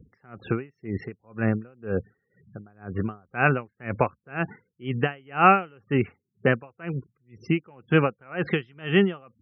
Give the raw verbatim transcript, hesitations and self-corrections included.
accentuer ces, ces problèmes-là de, de maladie mentale. Donc, c'est important. Et d'ailleurs, là, c'est, c'est important que vous puissiez continuer votre travail. Parce que j'imagine qu'il y aura